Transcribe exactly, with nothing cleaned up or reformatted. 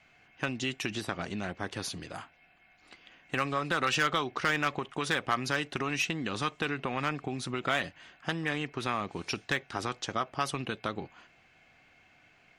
현지 주지사가 이날 밝혔습니다. 이런 가운데 러시아가 우크라이나 곳곳에 밤사이 드론 오십육 대를 동원한 공습을 가해 한 명이 부상하고 주택 다섯 채가 파손됐다고